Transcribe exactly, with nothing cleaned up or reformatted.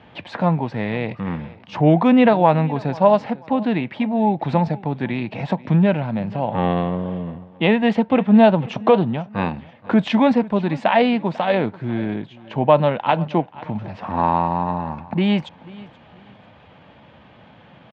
깊숙한 곳에 음. 조근이라고 하는 곳에서 세포들이 피부 구성 세포들이 계속 분열을 하면서 어. 얘네들 세포를 분열하다 보면 죽거든요. 음. 그 죽은 세포들이 쌓이고 쌓여요. 그 조반월 안쪽 부분에서. 아. 이